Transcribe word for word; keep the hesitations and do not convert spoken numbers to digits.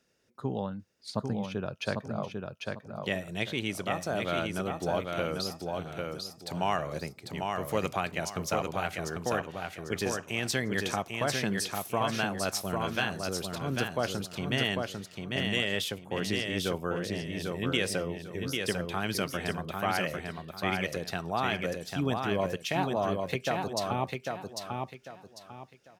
cool and something cool you should uh, check it out. Should uh, check it out. Yeah, and actually he's about yeah, to have uh, another blog have, post, another blog uh, post another tomorrow. Blog I think tomorrow before the podcast comes out, the podcast comes out, which is answering your top questions from that Let's Learn event. So there's tons of questions came in. Questions came in. Nish, of course, he's over in India, so it was different time zone for him on the Friday. So he didn't get to attend live, but he went through all the chat log, picked out the top, picked out the top, picked out the top.